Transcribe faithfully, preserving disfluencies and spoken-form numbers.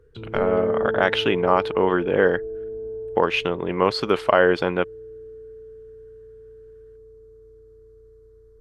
uh, are actually not over there, fortunately. Most of the fires end up